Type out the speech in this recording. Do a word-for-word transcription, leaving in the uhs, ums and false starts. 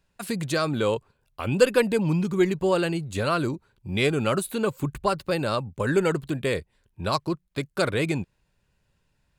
Traffic జామ్లో అందరికంటే ముందుకు వెళ్లిపోవాలని జనాలు నేను నడుస్తున్న ఫుట్పాత్ పైన బళ్ళు నడుపుతుంటే నాకు తిక్క రేగింది.